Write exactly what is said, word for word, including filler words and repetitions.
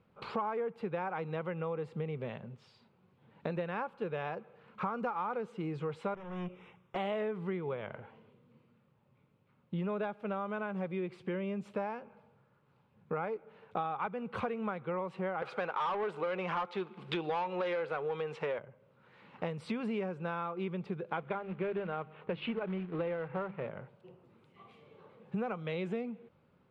Prior to that, I never noticed minivans. And then after that, Honda Odysseys were suddenly everywhere. You know that phenomenon? Have you experienced that? Right? Uh, I've been cutting my girl's hair. I've spent hours learning how to do long layers on women's hair. And Susie has now, even to the, I've gotten good enough that she let me layer her hair. Isn't that amazing?